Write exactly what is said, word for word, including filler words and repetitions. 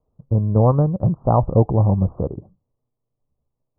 in Norman and South Oklahoma City.